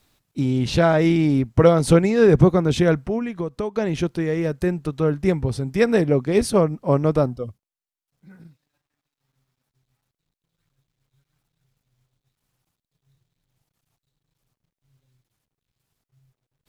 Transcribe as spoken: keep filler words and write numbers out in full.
Y ya ahí prueban sonido y después cuando llega el público tocan y yo estoy ahí atento todo el tiempo. ¿Se entiende lo que es o, o no tanto?